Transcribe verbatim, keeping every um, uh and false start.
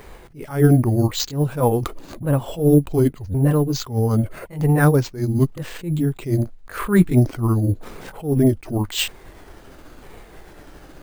The iron door still held, but a whole plate of metal was gone, and now as they looked, a figure came creeping through, holding a torch.